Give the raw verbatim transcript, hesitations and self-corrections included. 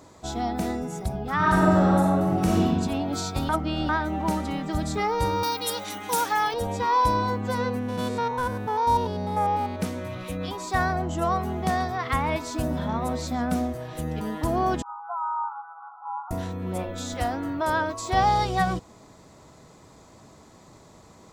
生怎样都已经是要避免不去阻止你，我好一阵子迷了回忆，印象中的爱情好像停不住，为什么这样？